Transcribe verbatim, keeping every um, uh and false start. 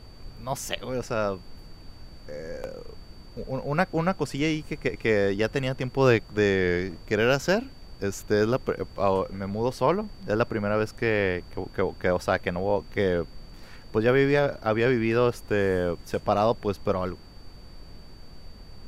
No sé, güey, o sea... Eh, una, una cosilla ahí que, que, que ya tenía tiempo de, de querer hacer. Este, es la... Me mudo solo. Es la primera vez que... que, que, que o sea, que no... que pues ya vivía, había vivido, este... separado, pues, pero algo